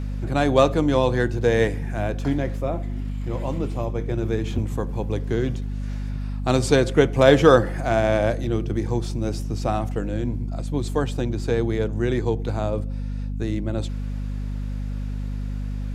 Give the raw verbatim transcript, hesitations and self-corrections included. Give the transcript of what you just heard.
Can I welcome you all here today uh, to NICFA, you know, on the topic Innovation for Public Good. And as I say, it's a great pleasure, uh, you know, to be hosting this this afternoon. I suppose first thing to say, we had really hoped to have the Minister